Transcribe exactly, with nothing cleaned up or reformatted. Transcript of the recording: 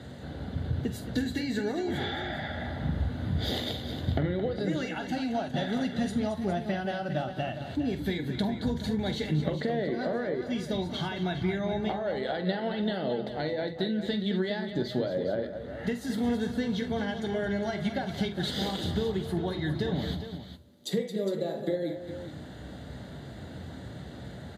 It's, those days are over. I mean, it wasn't... Really, I'll tell you what, that really pissed me off when I found out about that. Do me a favor, don't go through my shit. Okay, alright. Please don't hide my beer on me. Alright, I, now I know. I, I didn't think you'd react this way. I... This is one of the things you're going to have to learn in life. You got to take responsibility for what you're doing. Take note of that very...